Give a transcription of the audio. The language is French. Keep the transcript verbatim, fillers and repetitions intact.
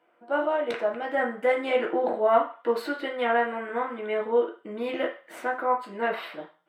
La parole est à Madame Danielle Auroi pour soutenir l'amendement numéro mille cinquante-neuf.